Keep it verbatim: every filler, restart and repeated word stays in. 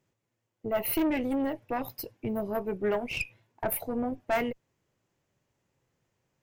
La Fémeline porte une robe blanche à froment pâle.